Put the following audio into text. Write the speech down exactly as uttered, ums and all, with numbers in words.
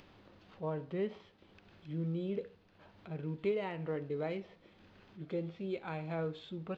For this you need a rooted Android device. You can see I have super